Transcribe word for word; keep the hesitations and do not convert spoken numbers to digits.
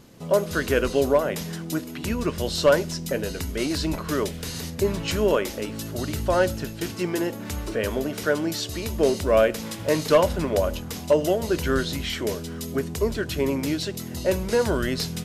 unforgettable ride with beautiful sights and an amazing crew. Enjoy a forty-five to fifty minute family-friendly speedboat ride and dolphin watch along the Jersey Shore with entertaining music and memories